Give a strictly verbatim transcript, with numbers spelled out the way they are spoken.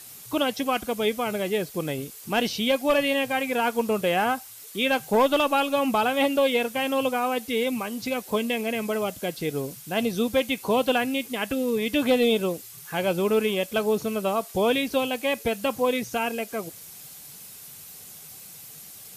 వచ్చి పట్టుకపోయి పండుగ చేసుకున్నాయి. మరి షియ్య కూర తినే కాడికి రాకుంటుంటాయా? ఈడ కోతుల బలగం బలమేందో ఎరకాయనోళ్ళు కాబట్టి మంచిగా కొండంగానే ఎంబడి పట్టుకొచ్చిర్రు. దాన్ని చూపెట్టి కోతులన్నిటిని అటు ఇటు గెదిమిర్రు. అగా చూడురి ఎట్లా కూర్చున్నదో, పోలీసు వాళ్ళకే పెద్ద పోలీసు సార్ లెక్క